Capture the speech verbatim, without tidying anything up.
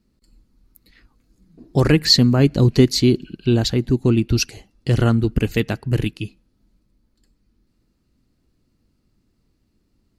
Horrek zenbait hautetsi lasaituko lituzke, erran du prefetak berriki.